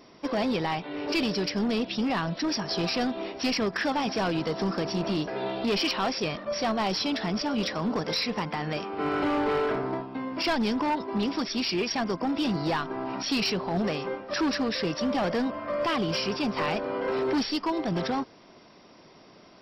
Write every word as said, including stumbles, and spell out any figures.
开馆以来，这里就成为平壤中小学生接受课外教育的综合基地，也是朝鲜向外宣传教育成果的示范单位。少年宫名副其实，像座宫殿一样，气势宏伟，处处水晶吊灯，大理石建材，不惜工本的装。